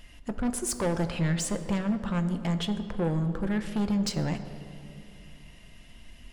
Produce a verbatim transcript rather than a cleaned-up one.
The Princess Golden Hair sat down upon the edge of the pool and put her feet into it.